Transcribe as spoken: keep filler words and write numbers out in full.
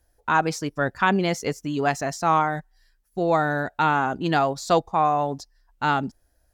Obviously, for communists, it's the U S S R. For, um, you know, so-called um,